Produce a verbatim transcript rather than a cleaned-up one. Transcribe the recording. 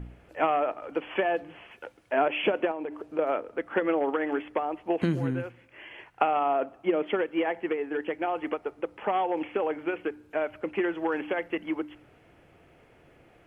uh, the feds uh, shut down the, the the criminal ring responsible for mm-hmm. this. Uh, you know, sort of deactivated their technology, but the, the problem still existed. Uh, if computers were infected, you would